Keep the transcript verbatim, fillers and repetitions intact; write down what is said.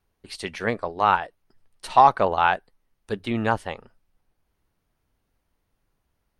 likes to drink a lot, talk a lot, but do nothing.